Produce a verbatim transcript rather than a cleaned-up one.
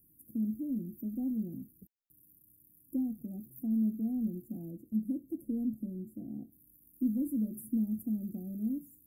Campaign for governor. Duck left Farmer Brown in charge and hit the campaign trail. He visited small-town diners,